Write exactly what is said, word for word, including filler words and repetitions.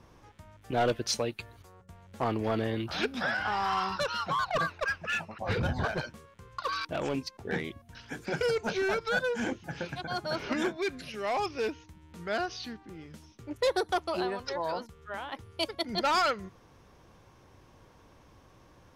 Not if it's like on one end. Uh... That one's great. Who drew this? Who would draw this masterpiece? I wonder if it was Brian. Not